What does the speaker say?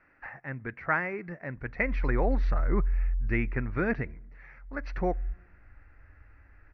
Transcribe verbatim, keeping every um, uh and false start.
and betrayed and potentially also deconverting. Let's talk